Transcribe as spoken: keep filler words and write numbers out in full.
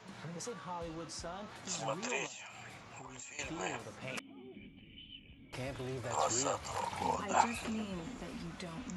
This ain't Hollywood, son. This is real life. Feel the pain. Can't believe that's real. I just mean that you don't